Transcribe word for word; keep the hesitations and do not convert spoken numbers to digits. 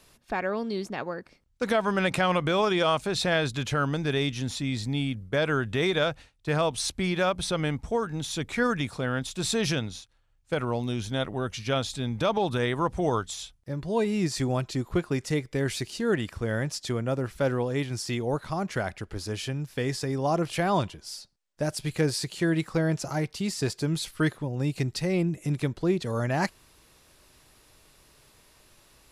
Federal News Network. The Government Accountability Office has determined that agencies need better data to help speed up some important security clearance decisions. Federal News Network's Justin Doubleday reports. Employees who want to quickly take their security clearance to another federal agency or contractor position face a lot of challenges. That's because security clearance I T systems frequently contain incomplete or inaccurate